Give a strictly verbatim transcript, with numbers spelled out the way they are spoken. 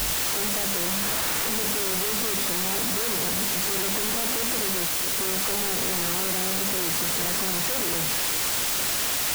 contraté lo que ellos decir como, bueno, yo lo contraté, pero yo tuve como una hora de entrevistas para conocerlo.